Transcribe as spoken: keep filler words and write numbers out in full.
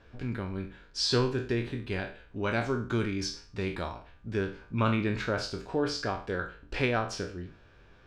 and going so that they could get whatever goodies they got. The moneyed interest, of course, got their payouts every